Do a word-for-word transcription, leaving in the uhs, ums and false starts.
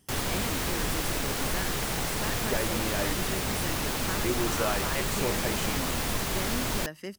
gave me a, it was a exhortation. Then for the